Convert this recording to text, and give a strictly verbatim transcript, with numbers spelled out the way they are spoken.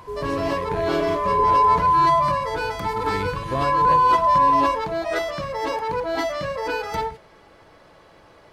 Fun.